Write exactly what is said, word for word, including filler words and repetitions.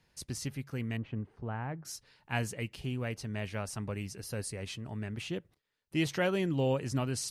specifically mentioned flags as a key way to measure somebody's association or membership. The Australian law is not as